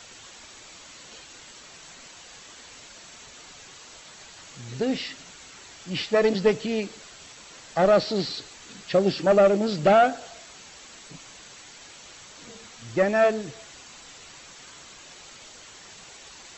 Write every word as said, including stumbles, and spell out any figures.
Dış işlerimizdeki arasız çalışmalarımızda genel